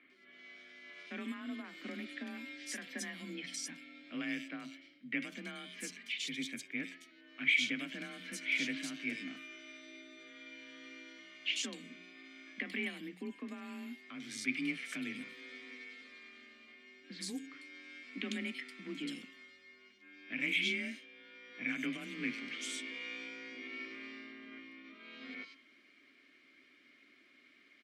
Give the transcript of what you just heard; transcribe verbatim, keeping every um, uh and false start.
Románová kronika ztraceného města. Léta devatenáct set čtyřicet pět až devatenáct set šedesát jedna. Čtou Gabriela Mikulková a Zbigněv Kalina. Zvuk Dominik Budil. Režie Radovan Lipovš.